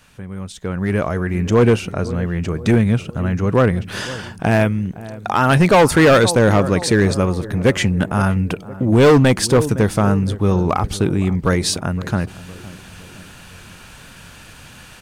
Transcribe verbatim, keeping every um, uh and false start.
If anybody wants to go and read it, I really enjoyed it, as in I really enjoyed doing it, and I enjoyed writing it. Um, and I think all three artists there have like serious levels of conviction and will make stuff that their fans will absolutely embrace and kind of